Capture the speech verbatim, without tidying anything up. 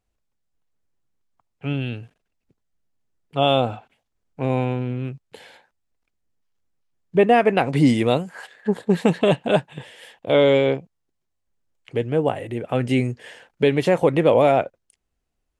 อืมเอออืมเป็นหน้าเป็นหนังผีมั้งเออเบนไม่ไหวดิเอาจริงเบนไม่ใช่คนที่แบบว่า